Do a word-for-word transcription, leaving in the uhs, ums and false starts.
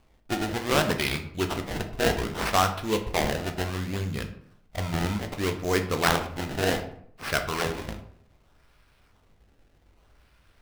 It was a remedy which the forward sought to appall within the Union, a means to avoid the last result, separation.